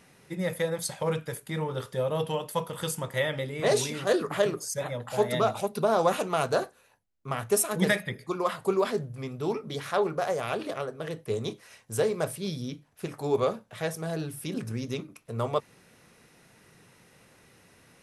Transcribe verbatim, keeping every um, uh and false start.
الدنيا فيها نفس حوار التفكير والاختيارات، وتقعد تفكر خصمك هيعمل ايه ماشي، وايه حلو في حلو. الثانيه وبتاع حط بقى يعني. حط بقى واحد مع ده، مع تسعة تانيين. وتكتيك. كل واحد كل واحد من دول بيحاول بقى يعلي على دماغ التاني. زي ما في في الكورة حاجة اسمها الفيلد ريدنج، ان هم